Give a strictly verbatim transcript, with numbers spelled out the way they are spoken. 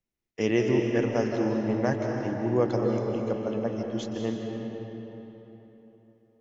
Eredu erdaldunenak helburuak adineko irikapalenak dituztenen